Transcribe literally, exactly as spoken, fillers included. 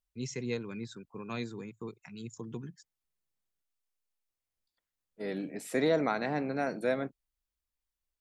يعني ايه سيريال ويعني ايه سنكرونايز ويعني ايه يعني ايه فول دوبلكس؟ ال- السيريال معناها ان انا زي ما انت